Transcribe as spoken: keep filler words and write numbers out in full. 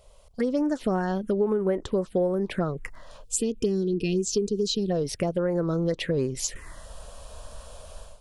Leaving the fire, the woman went to a fallen trunk, sat down and gazed into the shadows gathering among the trees.